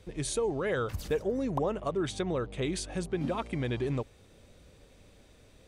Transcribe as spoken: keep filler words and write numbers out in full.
is so rare that only one other similar case has been documented in the